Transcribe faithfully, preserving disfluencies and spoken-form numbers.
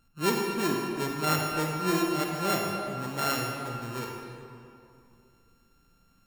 This truth is not for you and him in the mind of the wicked.